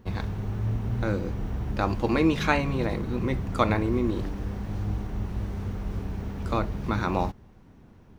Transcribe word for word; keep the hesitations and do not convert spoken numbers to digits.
นี่ครับเออแต่ผมไม่มีไข้ไม่มีอะไรคือไม่ก่อนหน้านี้ไม่มีก็มาหาหมอ